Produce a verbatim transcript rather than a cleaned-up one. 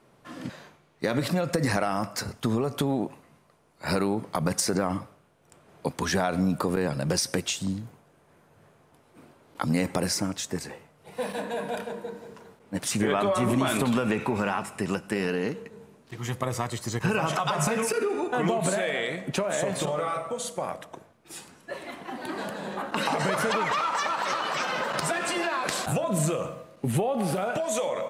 Já bych měl teď hrát tuhletu hru abeceda o požárníkovi a nebezpečí a mně je padesát čtyři. Nepřijde vám divný v tomhle věku hrát tyhle ty hry? Jakože v padesáti čtyřech hrát abecedu? Kluci, čo je? Co to rád pospátku? Abecedu. Začínáš! Vodz. Vodz. Pozor,